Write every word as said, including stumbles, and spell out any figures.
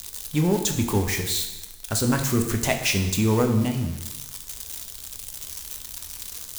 You ought to be cautious, as a matter of protection to your own name.